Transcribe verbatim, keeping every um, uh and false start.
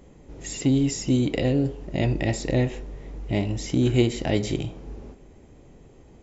C C L M S F and C H I J